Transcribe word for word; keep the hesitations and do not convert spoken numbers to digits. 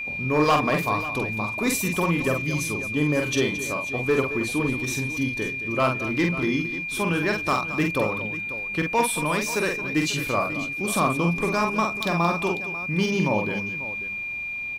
non l'ha mai fatto, ma questi toni di avviso, di emergenza, ovvero quei suoni che sentite durante il gameplay, sono in realtà dei toni che possono essere decifrati usando un programma chiamato Minimodem.